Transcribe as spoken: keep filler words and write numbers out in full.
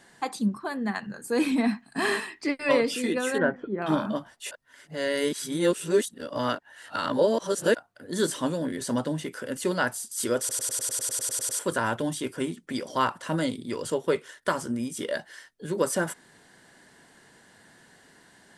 还挺困难的，所以这个哦，也是一个问去去的是，题了。嗯嗯，去呃，洗有手洗呃，按摩和指甲日常用语什么东西可就那几几个复杂的东西可以比划，他们有时候会大致理解。如果再